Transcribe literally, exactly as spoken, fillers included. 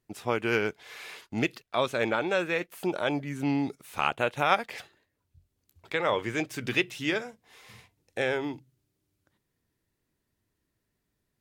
uns heute mit auseinandersetzen an diesem Vatertag. Genau, wir sind zu dritt hier. Ähm,